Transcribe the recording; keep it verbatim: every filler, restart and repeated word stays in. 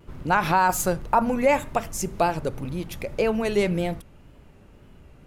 na raça. A mulher participar da política é um elemento